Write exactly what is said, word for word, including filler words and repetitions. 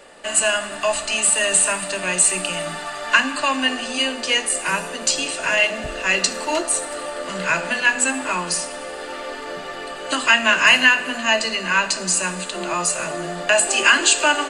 Auf diese sanfte Weise gehen. Ankommen hier und jetzt, atme tief ein, halte kurz und atme langsam aus. Noch einmal einatmen, halte den Atem sanft und ausatmen. Lass die Anspannung